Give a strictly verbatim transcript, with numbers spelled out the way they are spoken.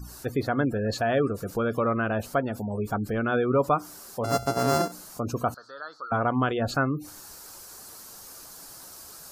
precisamente de esa Euro que puede coronar a España como bicampeona de Europa, pues con su cafetera y con la gran María Sanz,